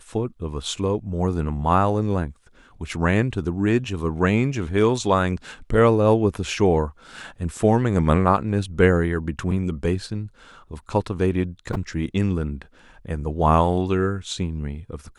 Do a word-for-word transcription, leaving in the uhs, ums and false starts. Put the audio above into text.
foot of a slope more than a mile in length, which ran to the ridge of a range of hills lying parallel with the shore, and forming a monotonous barrier between the basin of cultivated country inland and the wilder scenery of the